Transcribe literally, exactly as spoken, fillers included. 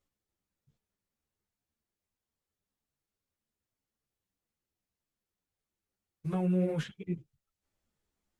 Não, não cheguei.